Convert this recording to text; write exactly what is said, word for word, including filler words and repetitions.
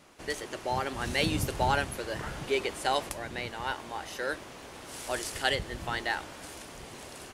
this at the bottom. I may use the bottom for the gig itself, or I may not. I'm not sure. I'll just cut it and then find out.